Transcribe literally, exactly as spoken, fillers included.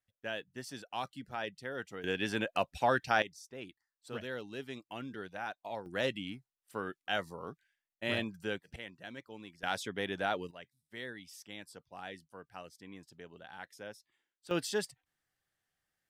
that this is occupied territory, that is an apartheid state. So right. they're living under that already forever. And right. the pandemic only exacerbated that with like very scant supplies for Palestinians to be able to access. So it's just